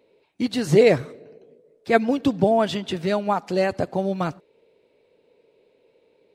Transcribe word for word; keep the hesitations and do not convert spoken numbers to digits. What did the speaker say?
E dizer que é muito bom a gente ver um atleta como o Matheus